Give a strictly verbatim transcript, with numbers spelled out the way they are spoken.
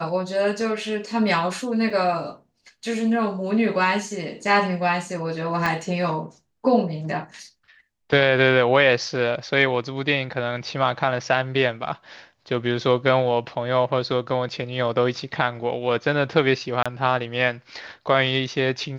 我觉得就是他描述那个就是那种母女关系、家庭关系，我觉得我还挺有共鸣的。对对对，我也是，所以我这部电影可能起码看了三遍吧。就比如说跟我朋友或者说跟我前女友都一起看过，我真的特别喜欢它里面关于一些亲